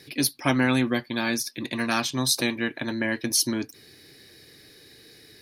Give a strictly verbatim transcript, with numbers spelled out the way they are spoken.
It is primarily recognized in International Standard and American Smooth.